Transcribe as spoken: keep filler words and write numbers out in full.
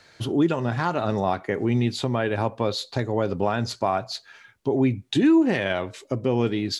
We don't know how to unlock it. We need somebody to help us take away the blind spots. But we do have abilities